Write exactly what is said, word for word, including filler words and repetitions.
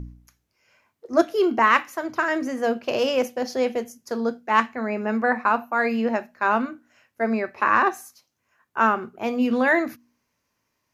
Looking back sometimes is okay, especially if it's to look back and remember how far you have come from your past. Um, and you learn